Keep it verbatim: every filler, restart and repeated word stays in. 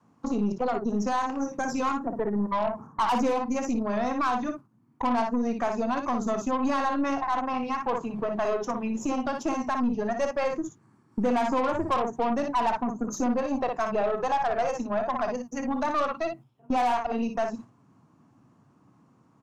inicia la audiencia de adjudicación que terminó ayer, diecinueve de mayo, con adjudicación al consorcio Vial Armenia por cincuenta y ocho mil ciento ochenta millones de pesos de las obras que corresponden a la construcción del intercambiador de la carrera diecinueve con calle Segunda Norte y a la habilitación